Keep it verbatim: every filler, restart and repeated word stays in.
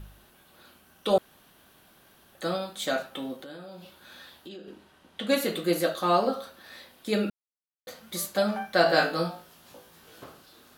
тоңдың, чартудың. Түгезе-түгезе қалық, кем пистың, тадардың.